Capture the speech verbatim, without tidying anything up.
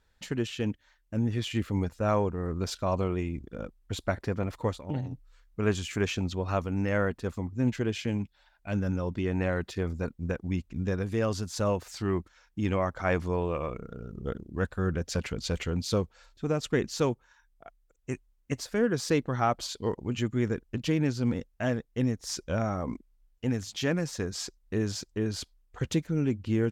tradition and the history from without, or the scholarly uh, perspective. And of course, all mm-hmm. religious traditions will have a narrative from within tradition, and then there'll be a narrative that that we that avails itself through, you know, archival uh, record, et cetera, et cetera. And so, so that's great. So, it it's fair to say, perhaps, or would you agree that Jainism, in, in its um, in its genesis, is is particularly geared